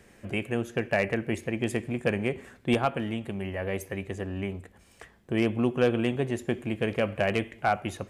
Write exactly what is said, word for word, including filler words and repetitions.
देख रहे हो उसके टाइटल पे इस तरीके से क्लिक करेंगे तो यहाँ पे लिंक मिल जाएगा, इस तरीके से लिंक। तो ये ब्लू कलर का लिंक है जिस पे क्लिक करके आप डायरेक्ट आप इस